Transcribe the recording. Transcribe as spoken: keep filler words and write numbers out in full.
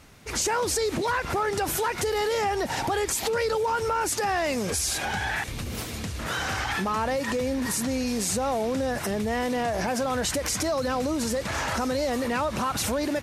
Chelsea Blackburn deflected it in, but it's three to one Mustangs. Made gains the zone and then uh, has it on her stick still. Now loses it. Coming in. Now it pops free to